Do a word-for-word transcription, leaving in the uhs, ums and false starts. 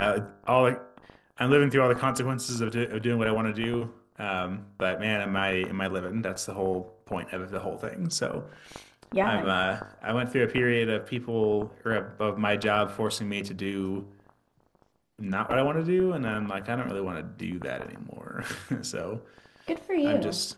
uh, all the, I'm living through all the consequences of, do, of doing what I want to do. Um, but man, am I, am I living? That's the whole point of the whole thing. So yeah, I'm, uh, I went through a period of people or of my job forcing me to do not what I want to do. And I'm like, I don't really want to do that anymore. So good for you. I'm just,